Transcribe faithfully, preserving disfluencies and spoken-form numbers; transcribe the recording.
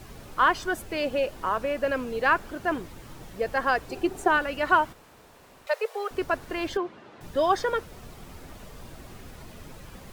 आश्वस्तेः आवेदनं निराकृतं यतः चिकित्सालयः क्षतिपूर्तिपत्रेषु दोषम्